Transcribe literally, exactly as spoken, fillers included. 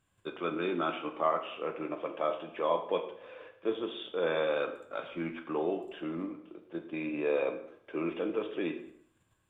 the Glenveagh National Parks are doing a fantastic job, but this is uh, a huge blow to the, the uh, tourist industry.